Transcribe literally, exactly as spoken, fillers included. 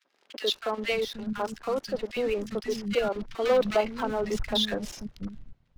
The foundation must go to the viewing for this film, followed by panel discussions.